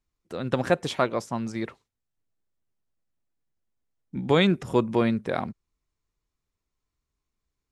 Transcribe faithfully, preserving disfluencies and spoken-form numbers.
طب انت ما خدتش حاجة اصلا، زيرو. بوينت، خد بوينت يا عم.